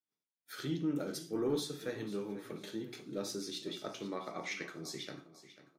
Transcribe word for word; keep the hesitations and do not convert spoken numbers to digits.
Frieden als bloße Verhinderung von Krieg lasse sich durch atomare Abschreckung sichern.